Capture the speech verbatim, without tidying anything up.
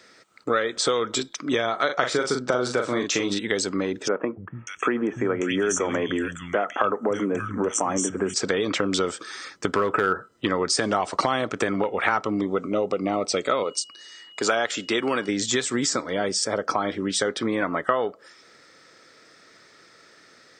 Right. So, just, yeah, actually, that's a, that is definitely a change that you guys have made, because I think previously, like a year ago, maybe that part wasn't as refined as it is today in terms of the broker, you know, would send off a client, but then what would happen, we wouldn't know. But now it's like, oh, it's because I actually did one of these just recently. I had a client who reached out to me, and I'm like, oh,